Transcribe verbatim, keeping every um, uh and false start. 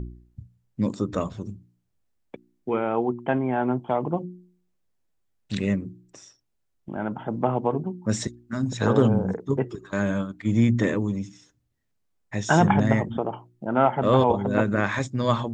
نقطة ضعف دي. و- والتانية نانسي عجرم. جامد. أنا بحبها برضو. بس نانسي عجرم من آه، التوب ات- بتاع جديدة أوي دي. حاسس أنا إن بحبها هي. بصراحة، يعني أنا بحبها اه ده وأحب ده أسمع. حاسس إن هو